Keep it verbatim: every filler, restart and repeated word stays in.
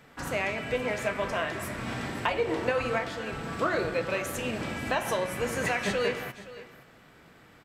Say I have been here several times. I didn't know you actually brewed, but I see vessels. This is actually